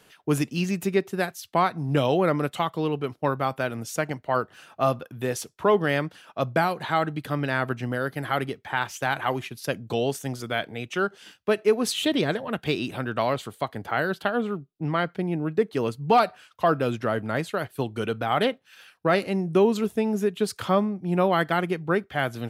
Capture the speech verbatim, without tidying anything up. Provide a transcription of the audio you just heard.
Was it easy to get to that spot? No. And I'm going to talk a little bit more about that in the second part of this program, about how to become an average American, how to get past that, how we should set goals, things of that nature. But it was shitty. I didn't want to pay eight hundred dollars for fucking tires. Tires are, in my opinion, ridiculous, but car does drive nicer. I feel good about it. Right. And those are things that just come, you know, I got to get brake pads eventually.